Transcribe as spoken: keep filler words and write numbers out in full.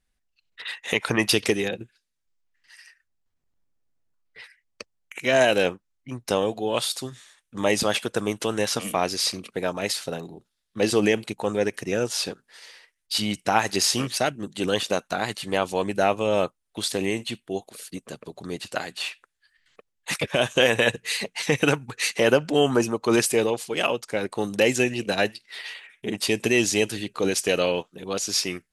É quando a gente é criança. Cara, então eu gosto, mas eu acho que eu também tô nessa fase assim de pegar mais frango. Mas eu lembro que quando eu era criança, de tarde assim, sabe? De lanche da tarde, minha avó me dava costelinha de porco frita pra eu comer de tarde. Cara, Era, era bom, mas meu colesterol foi alto, cara. Com dez anos de idade, eu tinha trezentos de colesterol, negócio assim.